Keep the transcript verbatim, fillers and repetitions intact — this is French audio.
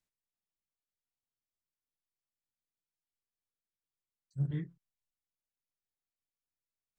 Salut.